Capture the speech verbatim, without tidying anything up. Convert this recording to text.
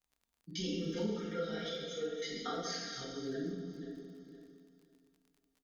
Die im Bunkerbereich erfolgten Ausgrabungen